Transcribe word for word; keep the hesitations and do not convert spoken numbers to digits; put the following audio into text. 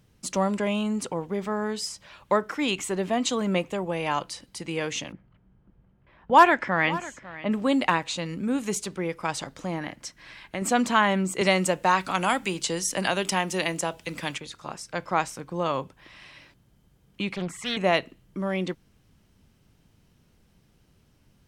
storm drains or rivers or creeks that eventually make their way out to the ocean. Water currents Water current. and wind action move this debris across our planet, and sometimes it ends up back on our beaches, and other times it ends up in countries across, across the globe. You can see that marine debris